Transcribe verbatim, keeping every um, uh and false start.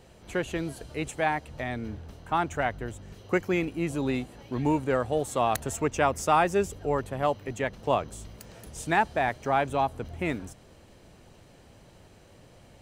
Electricians, H V A C, and contractors quickly and easily remove their hole saw to switch out sizes or to help eject plugs. Snapback drives off the pins